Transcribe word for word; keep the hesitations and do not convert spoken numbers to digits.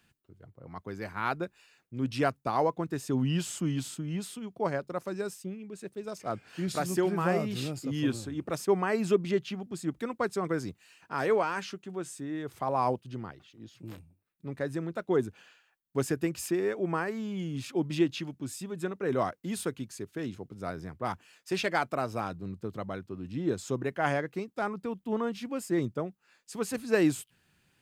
Por exemplo, é uma coisa errada, no dia tal aconteceu isso, isso, isso, e o correto era fazer assim e você fez assado. Para ser o mais... Né, isso, falando. E para ser o mais objetivo possível. Porque não pode ser uma coisa assim, ah, eu acho que você fala alto demais. Isso hum. não quer dizer muita coisa. Você tem que ser o mais objetivo possível, dizendo para ele, ó, isso aqui que você fez, vou usar exemplo, ah, você chegar atrasado no teu trabalho todo dia, sobrecarrega quem tá no teu turno antes de você. Então, se você fizer isso